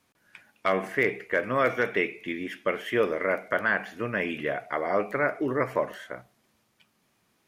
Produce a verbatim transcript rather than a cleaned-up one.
El fet que no es detecti dispersió de ratpenats d'una illa a l'altra ho reforça.